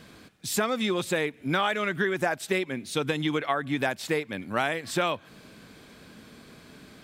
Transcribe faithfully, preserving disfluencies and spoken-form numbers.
Some of you will say, no, I don't agree with that statement. So then you would argue that statement, right? So